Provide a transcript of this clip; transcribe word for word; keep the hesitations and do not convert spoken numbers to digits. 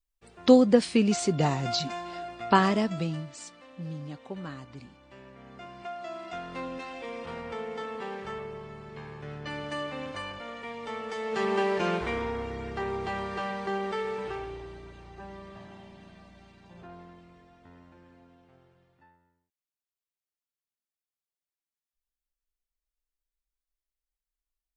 toda felicidade. Parabéns, minha comadre.